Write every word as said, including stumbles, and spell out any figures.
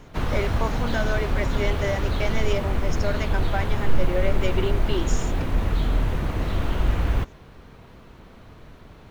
El cofundador y presidente Danny Kennedy es un gestor de campañas anteriores de Greenpeace.